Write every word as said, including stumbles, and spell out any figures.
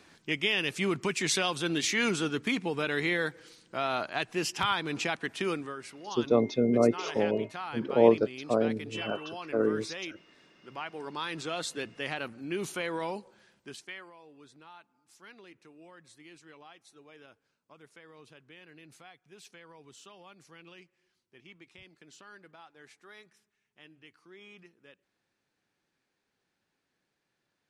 Again, if you would put yourselves in the shoes of the people that are here uh, at this time in chapter two and verse one, it's not a happy time by any means. Back in chapter one and verse eight, the Bible reminds us that they had a new Pharaoh. This Pharaoh was not friendly towards the Israelites the way the other pharaohs had been. And in fact, this Pharaoh was so unfriendly that he became concerned about their strength and decreed that